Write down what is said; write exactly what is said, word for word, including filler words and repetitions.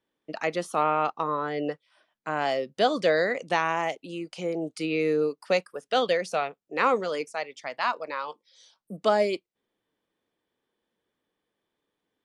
I just saw on uh, Builder that you can do Quick with Builder. So I'm, now I'm really excited to try that one out. But